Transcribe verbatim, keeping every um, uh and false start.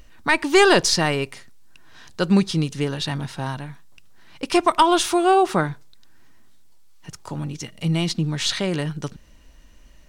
Maar ik wil het, zei ik. Dat moet je niet willen, zei mijn vader. Ik heb er alles voor over. Het kon me niet, ineens niet meer schelen dat